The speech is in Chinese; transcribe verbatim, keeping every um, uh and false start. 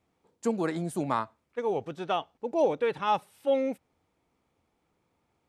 中国的因素吗？这个我不知道，不过我对他封